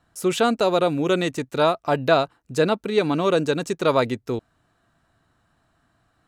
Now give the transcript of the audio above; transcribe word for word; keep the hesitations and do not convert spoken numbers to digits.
ಸುಶಾಂತ್ ಅವರ ಮೂರನೇ ಚಿತ್ರ, ಅಡ್ಡಾ, ಜನಪ್ರಿಯ ಮನೋರಂಜನಾ ಚಿತ್ರವಾಗಿತ್ತು.